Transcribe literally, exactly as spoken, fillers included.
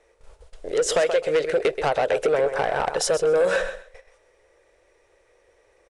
Jeg tror ikke, jeg kan vælge kun et par. Der er rigtig mange par, jeg har det sådan med.